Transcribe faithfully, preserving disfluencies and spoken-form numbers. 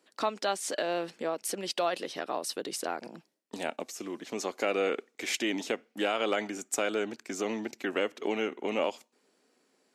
kommt das äh, ja ziemlich deutlich heraus, würde ich sagen. Ja, absolut. Ich muss auch gerade gestehen, ich habe jahrelang diese Zeile mitgesungen, mitgerappt, ohne, ohne auch